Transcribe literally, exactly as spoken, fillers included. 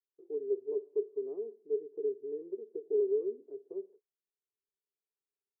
Recull els blocs personals de diferents membres que col·laboren a S O C